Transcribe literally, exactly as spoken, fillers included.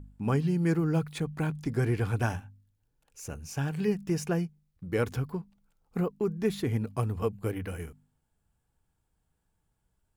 मैले मेरो लक्ष्य प्राप्ति गरिरहँदा संसारले त्यसलाई व्यर्थको र उद्देश्यहीन अनुभव गरिरह्यो।